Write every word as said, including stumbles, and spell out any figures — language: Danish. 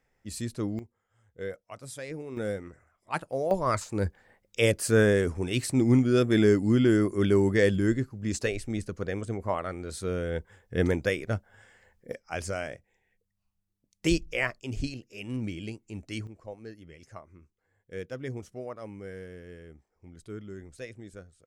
i sidste uge. Øh, og der sagde hun øh, ret overraskende, at øh, hun ikke sådan uden videre ville udelukke, at Løkke kunne blive statsminister på Danmarksdemokraternes øh, mandater. Øh, altså, det er en helt anden melding, end det hun kom med i valgkampen. Øh, der blev hun spurgt, om øh, hun ville støtte Løkke som statsminister,